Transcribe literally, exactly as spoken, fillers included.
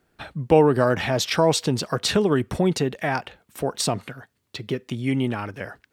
Beauregard has Charleston's artillery pointed at Fort Sumter to get the Union out of there.